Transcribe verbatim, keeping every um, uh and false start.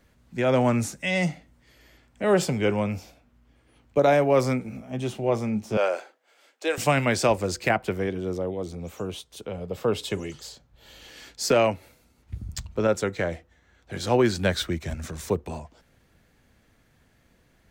The other ones, eh, there were some good ones. But I wasn't, I just wasn't, uh, didn't find myself as captivated as I was in the first, uh, the first two weeks. So, but that's okay. There's always next weekend for football.